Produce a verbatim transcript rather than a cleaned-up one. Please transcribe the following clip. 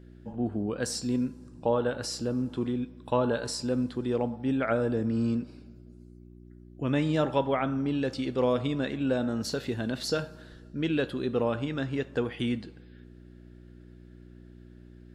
ربه أسلم قال أسلمت, لل قال أسلمت لرب العالمين. ومن يرغب عن ملة إبراهيم إلا من سفه نفسه، ملة إبراهيم هي التوحيد.